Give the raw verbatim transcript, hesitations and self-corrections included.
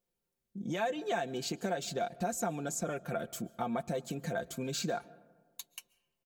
Yarinya mai shekara shida ta samu nasarar karatu a matakin karatu na shida.